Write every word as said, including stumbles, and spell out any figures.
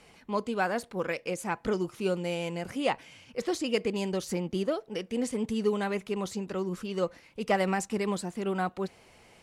motivadas por esa producción de energía. ¿Esto sigue teniendo sentido? ¿Tiene sentido una vez que hemos introducido y que además queremos hacer una apuesta